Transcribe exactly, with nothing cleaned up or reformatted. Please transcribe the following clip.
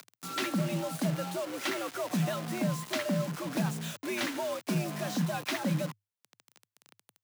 緑のせて飛ぶ火の粉 エルティーエス ステレオ焦がす貧乏引火した明かりが